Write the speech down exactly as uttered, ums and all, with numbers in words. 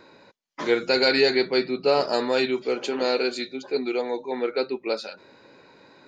Gertakariak epaituta, hamahiru pertsona erre zituzten Durangoko merkatu plazan.